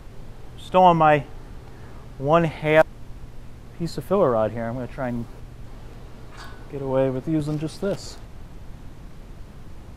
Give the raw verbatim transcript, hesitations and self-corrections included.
Still on my one half piece of filler rod here. I'm going to try and get away with using just this.